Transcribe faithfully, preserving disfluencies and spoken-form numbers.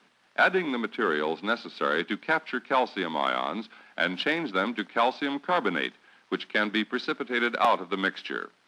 Adding the materials necessary to capture calcium ions and change them to calcium carbonate, which can be precipitated out of the mixture.